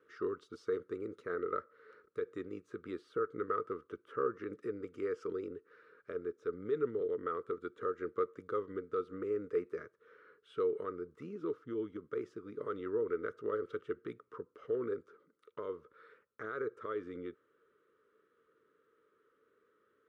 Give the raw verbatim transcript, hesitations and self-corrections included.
I'm sure it's the same thing in Canada, that there needs to be a certain amount of detergent in the gasoline, and it's a minimal amount of detergent, but the government does mandate that. So on the diesel fuel, you're basically on your own, and that's why I'm such a big proponent of advertising it.